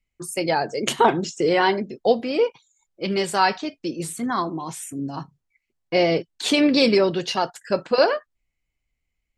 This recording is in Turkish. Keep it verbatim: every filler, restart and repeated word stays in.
size geleceklermiş diye. Yani o bir e, nezaket, bir izin alma aslında. E, kim geliyordu çat kapı?